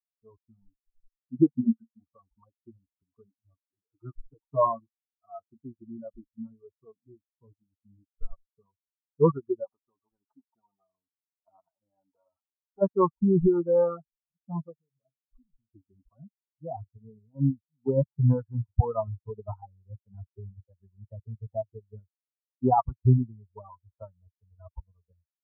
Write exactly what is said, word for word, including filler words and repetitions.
So um, you get some interesting songs. Mike James, some great, you know, a group of six songs, uh, some things you may not be familiar with, so it exposes you to some new stuff. So those are good episodes. We're going to keep doing those. Uh, and uh, special few here or there. Sounds like a good game plan. Yeah, absolutely. And with the Nurturing Sport on sort of a hiatus and us doing this every week, I think that that gives us the opportunity as well to start mixing it up a little bit.